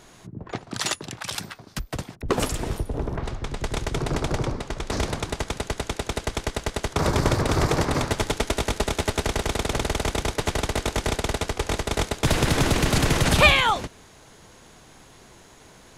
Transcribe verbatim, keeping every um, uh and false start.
Kill!